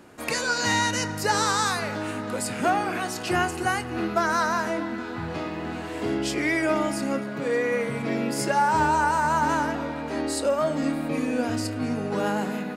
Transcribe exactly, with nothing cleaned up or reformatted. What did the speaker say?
Gonna let it die, 'cause her heart's just like mine. She holds her pain inside. So if you ask me why,